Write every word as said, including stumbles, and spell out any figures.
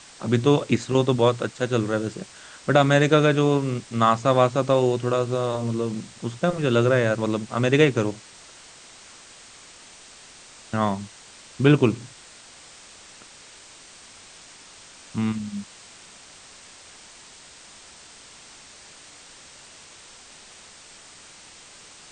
अभी तो इसरो तो बहुत अच्छा चल रहा है वैसे, बट अमेरिका का जो नासा वासा था वो थोड़ा सा मतलब उसका मुझे लग रहा है यार, मतलब अमेरिका ही करो। हाँ बिल्कुल। हम्म।